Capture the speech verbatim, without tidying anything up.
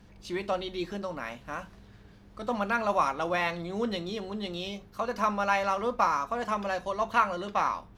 ชีวิตตอนนี้ดีขึ้นตรงไหนฮะก็ต้องมานั่งระหวาดระแวงงู้นอย่างนี้อย่างงู้นอย่างนี้เขาจะทำอะไรเราหรือเปล่าเขาจะทำอะไรคนรอบข้างเราหรือเปล่า